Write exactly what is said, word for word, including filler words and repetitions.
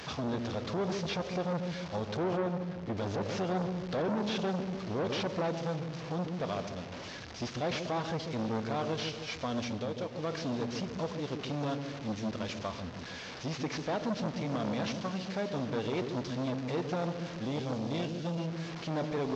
Literaturwissenschaftlerin, Autorin, Übersetzerin, Dolmetscherin, Workshopleiterin und Beraterin. Sie ist dreisprachig in Bulgarisch, Spanisch und Deutsch aufgewachsen und erzieht auch ihre Kinder in diesen drei Sprachen. Sie ist Expertin zum Thema Mehrsprachigkeit und berät und trainiert Eltern, Lehrer und Lehrerinnen, Kinderpädagogen